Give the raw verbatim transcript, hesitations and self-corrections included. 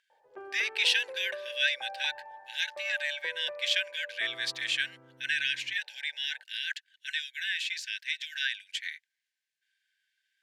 તે કિશનગઢ હવાઈ મથક, ભારતીય રેલવેના કિશનગઢ રેલવે સ્ટેશન અને રાષ્ટ્રીય ધોરીમાર્ગ આઠ અને ઓગણએંશી સાથે જોડાયેલું છે.